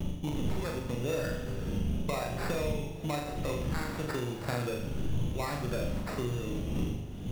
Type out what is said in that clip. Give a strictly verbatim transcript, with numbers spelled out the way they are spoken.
you can do everything there. But so much of constantly kind of lines of that to